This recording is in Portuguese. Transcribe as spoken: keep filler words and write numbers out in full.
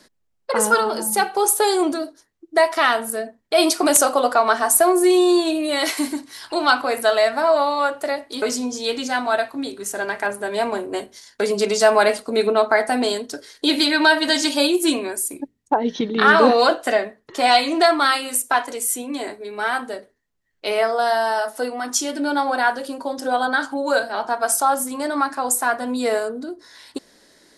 Eles foram se Ah, apossando da casa. E a gente começou a colocar uma raçãozinha, uma coisa leva a outra. E hoje em dia ele já mora comigo. Isso era na casa da minha mãe, né? Hoje em dia ele já mora aqui comigo no apartamento e vive uma vida de reizinho, assim. ai, que A lindo. outra, que é ainda mais patricinha, mimada, ela foi uma tia do meu namorado que encontrou ela na rua. Ela tava sozinha numa calçada miando.